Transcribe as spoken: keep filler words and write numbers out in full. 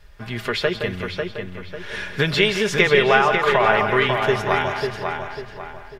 Have you forsaken me? Then Jesus gave a loud cry and breathed his last.